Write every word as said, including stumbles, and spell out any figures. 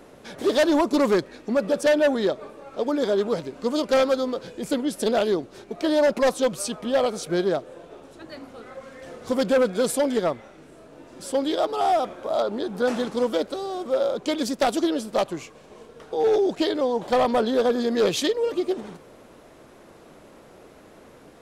غادي هو الكروفيت وماده ثانويه اقول لك غادي بوحدي كروفيت والكرامات الانسان ما يستغنى عليهم وكاين اللي رومبلاسيون بالسي بي راه تشبه ليها الكروفيت دابا مية درهم مية درهم راه مية درهم ديال الكروفيت كاين اللي استطاعتو كاين اللي ما استطاعتوش وكاين الكرامه اللي غادي هي مية وعشرين ولكن